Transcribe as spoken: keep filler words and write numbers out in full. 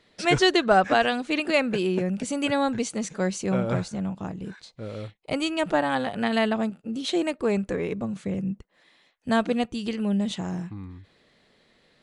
Medyo, diba, parang feeling ko M B A yun. Kasi hindi naman business course yung uh, course niya nung college. Uh, And yun nga parang naalala ko, hindi siya yung nagkwento eh, ibang friend, na pinatigil muna siya. Hmm.